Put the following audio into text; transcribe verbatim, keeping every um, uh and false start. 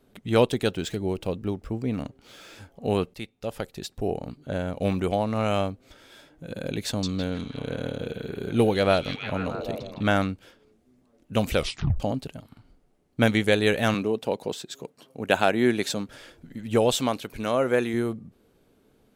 Jag tycker att du ska gå och ta ett blodprov innan och titta faktiskt på eh, om du har några eh, liksom eh, låga värden av någonting. Men de flesta tar inte det. Men vi väljer ändå att ta kosttillskott. Och det här är ju liksom, jag som entreprenör väljer ju